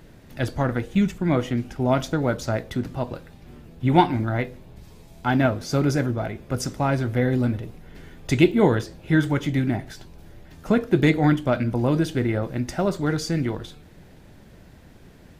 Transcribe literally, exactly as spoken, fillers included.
as part of a huge promotion to launch their website to the public. You want one, right? I know, so does everybody, but supplies are very limited. To get yours, here's what you do next. Click the big orange button below this video and tell us where to send yours.